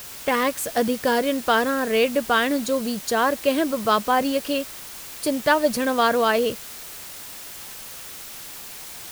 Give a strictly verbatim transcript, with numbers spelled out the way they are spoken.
Tax अधिकारियुनि पारां red पाइण जो वीचार कंहिं बि वापारीअ खे चिंता विझण वारो आहे।